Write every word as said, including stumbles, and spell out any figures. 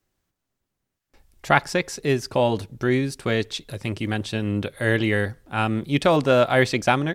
Track six is called Bruised, which I think you mentioned earlier. Um, you told the Irish Examiner